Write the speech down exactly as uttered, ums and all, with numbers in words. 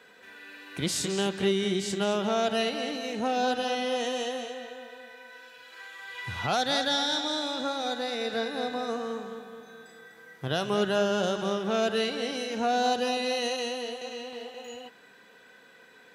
Krishna Krishna Hare Hare Hare Ram Hare Ram Ram Ram Hare Hare.